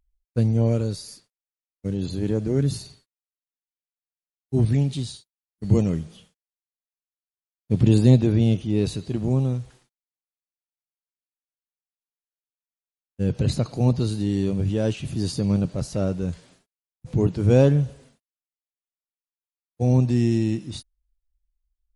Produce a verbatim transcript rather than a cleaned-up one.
Senhoras, senhores vereadores, ouvintes, boa noite. Senhor presidente, eu vim aqui a essa tribuna é, prestar contas de uma viagem que fiz a semana passada a Porto Velho, onde